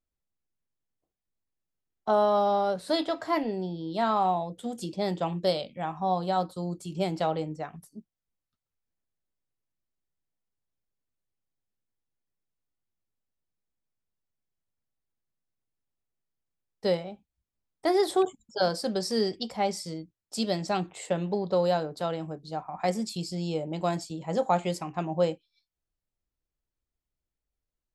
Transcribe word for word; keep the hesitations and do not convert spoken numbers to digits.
呃，所以就看你要租几天的装备，然后要租几天的教练这样子。对，但是初学者是不是一开始基本上全部都要有教练会比较好？还是其实也没关系？还是滑雪场他们会？